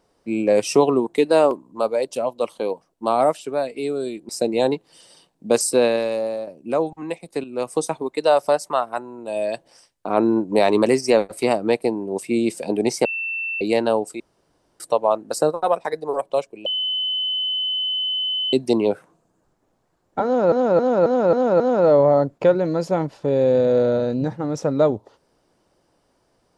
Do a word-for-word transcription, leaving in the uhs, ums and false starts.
الشغل وكده ما بقتش افضل خيار. ما اعرفش بقى ايه مثلا يعني. بس آه، لو من ناحية الفسح وكده فاسمع عن آه، عن يعني ماليزيا فيها اماكن، وفي في اندونيسيا مليانة، وفي طبعا. بس انا طبعا الحاجات دي ما رحتهاش كلها. ايه الدنيا؟ انا انا انا انا انا أنا لو هتكلم مثلا في ان احنا مثلا لو